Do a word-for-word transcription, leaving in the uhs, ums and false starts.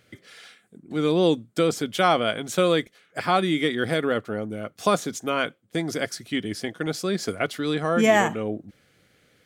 with a little dose of Java. And so like, how do you get your head wrapped around that? Plus it's not, things execute asynchronously. So that's really hard. Yeah. You don't know